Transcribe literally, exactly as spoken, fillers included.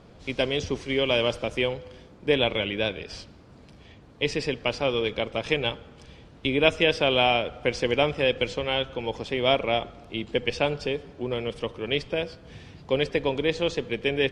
y también sufrió la devastación de las realidades. Ese es el pasado de Cartagena y gracias a la perseverancia de personas como José Ibarra y Pepe Sánchez, uno de nuestros cronistas, con este congreso se pretende